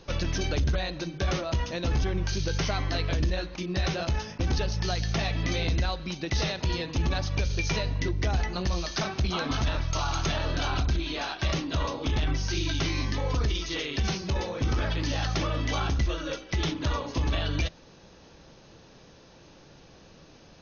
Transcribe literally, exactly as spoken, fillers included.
To truth like Brandon Vera, and I'm journeying to the top like Arnel Pineda. And just like Pac-Man, I'll be the champion. Pinas represent lugar ng mga kampiyon. I'm F I L A P I N O M C D J Pinoy, repping that worldwide Filipino from L A.